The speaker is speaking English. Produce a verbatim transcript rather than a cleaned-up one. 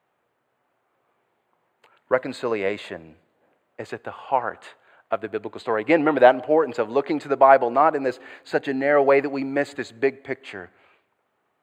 Reconciliation is at the heart of the biblical story. Again, remember that importance of looking to the Bible, not in this such a narrow way that we miss this big picture.